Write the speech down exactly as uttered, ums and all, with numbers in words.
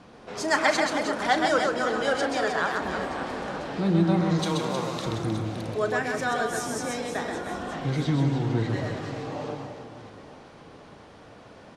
现在还是还是还没有没有没有正面的答复。那您当时交了多少这个费用？我当时交了七千一百。也是金融服务费是吧？